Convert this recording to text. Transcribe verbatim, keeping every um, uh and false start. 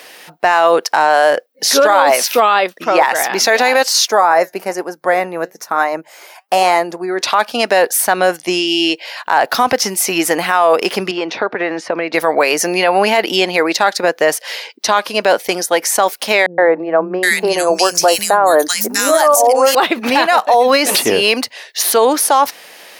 about uh, Strive. Strive program. Yes, we started yes. talking about Strive because it was brand new at the time. And we were talking about some of the uh, competencies and how it can be interpreted in so many different ways. And, you know, when we had Ian here, we talked about this, talking about things like self-care and, you know, maintaining you know, a work-life balance. Work-life balance. Nina always, Nina always seemed so soft